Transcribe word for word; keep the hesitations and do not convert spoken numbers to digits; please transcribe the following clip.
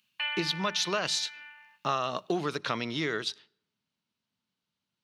is much less uh, over the coming years.